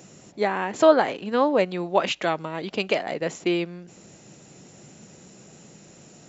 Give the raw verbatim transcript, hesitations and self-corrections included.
Yeah, so like you know when you watch drama you can get like the same